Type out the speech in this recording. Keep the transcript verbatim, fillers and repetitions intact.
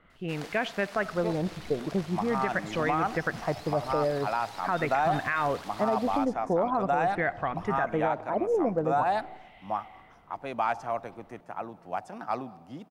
Gosh, that's like really interesting because you hear different stories of different types of affairs, how they come out, and I just think it's cool how the Holy Spirit prompted that. They're like, I didn't remember that.